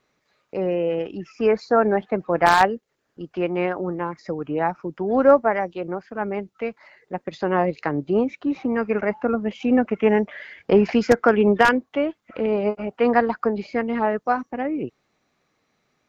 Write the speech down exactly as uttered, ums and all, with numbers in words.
Eh, y si eso no es temporal y tiene una seguridad futuro para que no solamente las personas del Kandinsky, sino que el resto de los vecinos que tienen edificios colindantes eh, tengan las condiciones adecuadas para vivir.